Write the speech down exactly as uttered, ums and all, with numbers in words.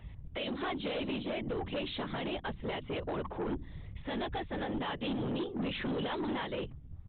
तेव्हा जय विजय दोघे शहाणे असल्याचे ओळखून सनक सनंदादी मुनी विष्णूला म्हणाले,